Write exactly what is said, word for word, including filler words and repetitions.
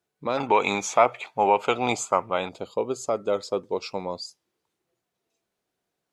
من با این سبک موافق نیستم و انتخاب صد درصد با شماست.